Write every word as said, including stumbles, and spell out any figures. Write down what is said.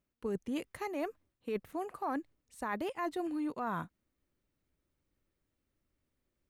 ᱯᱟᱹᱛᱭᱟᱹᱜ ᱠᱷᱟᱱᱮᱢ ᱦᱮᱰᱯᱷᱳᱱ ᱠᱷᱚᱱ ᱥᱟᱰᱮ ᱟᱸᱡᱚᱢ ᱦᱩᱭᱩᱜᱼᱟ ᱾